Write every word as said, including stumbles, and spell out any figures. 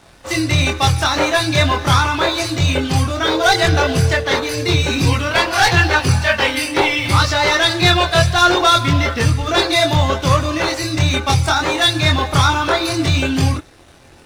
పచ్చని రంగేమో ప్రాణమయ్యింది మూడు రంగుల జెండా ముచ్చటయ్యింది మూడు రంగుల జెండా ముచ్చటయ్యింది ఆశయ రంగేమో కష్టాలు బాబింది తెలుగు రంగేమో తోడు నిలిచింది పచ్చని రంగేమో ప్రాణమయ్యింది మూడు